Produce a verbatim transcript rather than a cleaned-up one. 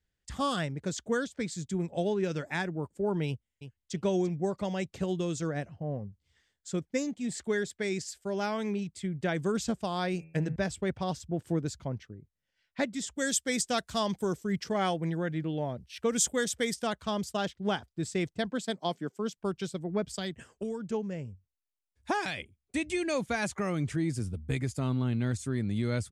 time, because Squarespace is doing all the other ad work for me, to go and work on my Killdozer at home. So thank you, Squarespace, for allowing me to diversify in the best way possible for this country. Head to squarespace dot com for a free trial when you're ready to launch. Go to squarespace dot com slash left to save ten percent off your first purchase of a website or domain. Hey, did you know Fast Growing Trees is the biggest online nursery in the U S